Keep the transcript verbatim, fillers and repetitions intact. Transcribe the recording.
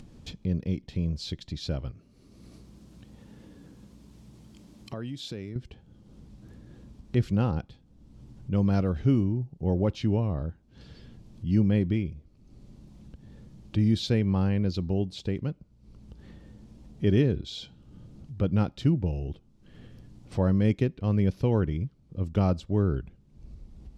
in eighteen sixty-seven. Are you saved? If not, no matter who or what you are, you may be. Do you say mine is a bold statement? It is, but not too bold, for I make it on the authority of God's Word.